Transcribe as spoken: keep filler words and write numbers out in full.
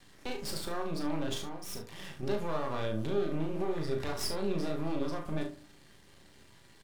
Et ce soir, nous avons la chance d'avoir de nombreuses personnes. Nous avons dans un premier